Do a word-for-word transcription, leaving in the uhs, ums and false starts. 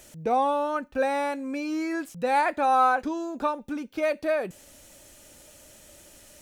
Don't plan meals that are too complicated.